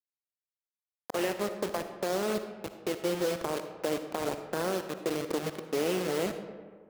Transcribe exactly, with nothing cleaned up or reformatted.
Olha, eu gosto bastante, porque desde a restauração, você lembrou muito bem, né?